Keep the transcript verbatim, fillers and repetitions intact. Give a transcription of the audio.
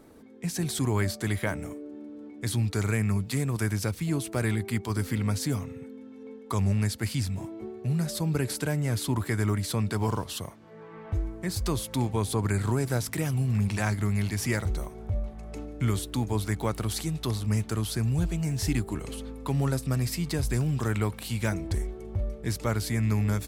Es el suroeste lejano. Es un terreno lleno de desafíos para el equipo de filmación. Como un espejismo, una sombra extraña surge del horizonte borroso. Estos tubos sobre ruedas crean un milagro en el desierto. Los tubos de cuatrocientos metros se mueven en círculos como las manecillas de un reloj gigante, esparciendo una